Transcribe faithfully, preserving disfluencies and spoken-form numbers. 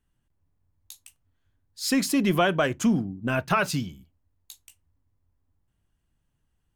sixty divided by two na thirty.